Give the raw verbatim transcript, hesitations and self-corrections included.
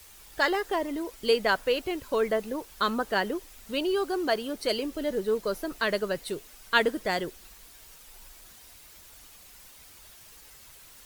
కళాకారులు లేదా పేటెంట్ హోల్డర్లు అమ్మకాలు, వినియోగం మరియు చెల్లింపుల రుజువు కోసం అడగవచ్చు, అడుగుతారు.